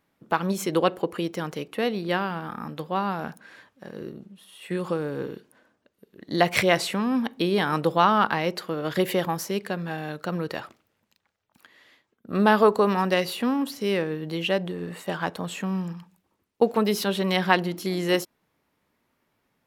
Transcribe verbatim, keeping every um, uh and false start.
Parmi ces droits de propriété intellectuelle, il y a un droit euh, sur euh, la création et un droit à être référencé comme, euh, comme l'auteur. Ma recommandation, c'est euh, déjà de faire attention aux conditions générales d'utilisation